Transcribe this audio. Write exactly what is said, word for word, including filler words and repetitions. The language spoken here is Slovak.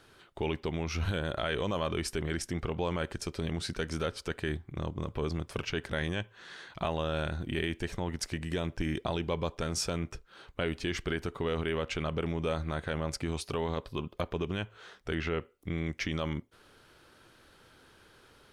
kvôli tomu, že aj ona má do istej miery s tým problém, aj keď sa to nemusí tak zdať v takej, no, povedzme, tvrdšej krajine, ale jej technologické giganty Alibaba, Tencent majú tiež prietokové ohrievače na Bermuda, na Kajmanských ostrovoch a podobne, takže Čína